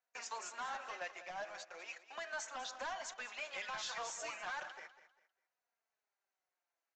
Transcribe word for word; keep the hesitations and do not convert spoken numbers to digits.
Мы наслаждались появлением нашего сына.